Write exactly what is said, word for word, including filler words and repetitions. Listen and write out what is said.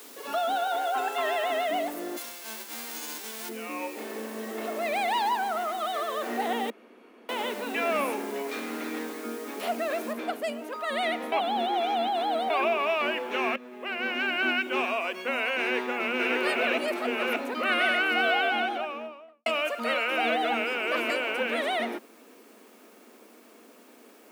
Nothing to beg for. I'm not when I beg. Nothing to beg for. Nothing to beg for.